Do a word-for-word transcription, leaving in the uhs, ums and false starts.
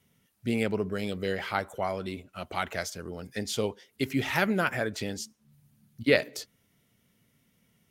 being able to bring a very high quality uh, podcast to everyone. And so if you have not had a chance yet,